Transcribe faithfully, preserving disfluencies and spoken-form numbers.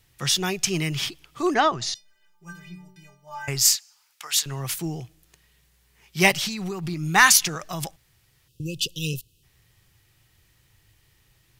Verse nineteen, and he, who knows whether he will be a wise person or a fool? Yet he will be master of which I have.